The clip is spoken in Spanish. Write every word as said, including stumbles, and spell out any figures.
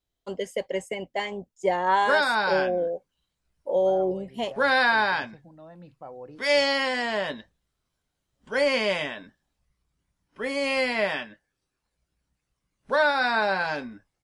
donde se presentan jazz o, o un género. Bran. Es uno de mis favoritos. Bran. Bran. Bran. Bran.